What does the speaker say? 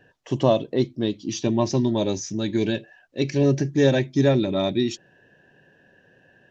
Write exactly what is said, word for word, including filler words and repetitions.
tutar, ekmek, işte masa numarasına göre ekrana tıklayarak girerler abi.